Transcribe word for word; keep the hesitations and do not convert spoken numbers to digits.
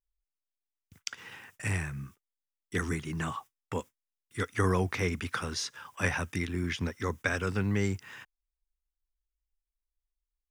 Um, you're really not, but you're you're okay because I have the illusion that you're better than me.